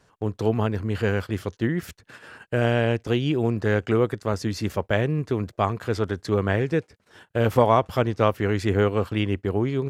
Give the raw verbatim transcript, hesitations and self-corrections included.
Und darum habe ich mich ein bisschen vertieft äh, drin und äh, geschaut, was unsere Verbände und Banken so dazu melden. Äh, vorab kann ich da für unsere Hörer eine kleine Beruhigung